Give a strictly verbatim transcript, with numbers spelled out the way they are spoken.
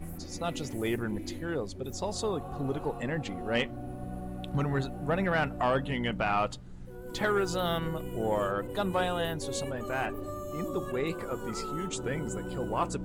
it's not just labor and materials, but it's also like political energy, right? When we're running around arguing about terrorism or gun violence or something like that, in the wake of these huge things that kill lots of